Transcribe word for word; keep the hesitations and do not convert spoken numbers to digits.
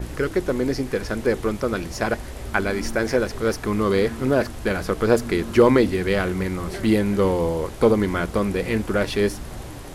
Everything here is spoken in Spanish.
Creo que también es interesante de pronto analizar a la distancia las cosas que uno ve. Una de las sorpresas que yo me llevé, al menos viendo todo mi maratón de Entourage, es